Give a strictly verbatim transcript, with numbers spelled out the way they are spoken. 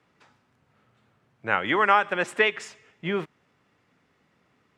Now, you are not the mistakes you've